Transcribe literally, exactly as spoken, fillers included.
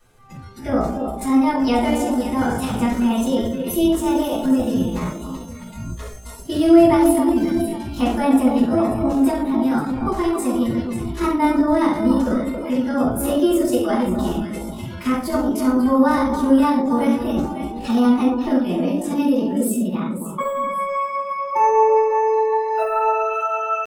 또 저녁 여덟 시부터 자정까지 세 차례 보내드립니다. 비오의 방송은 객관적이고 공정하며 포괄적인 한반도와 미국 그리고 세계 소식과 함께 각종 정보와 교양, 오락 등 다양한 프로그램을 전해드리고 있습니다.